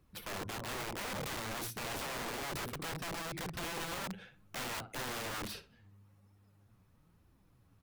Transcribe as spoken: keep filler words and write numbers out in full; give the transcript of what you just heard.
for the whole world. There's, there's a really difficult thing that you can play around, uh, and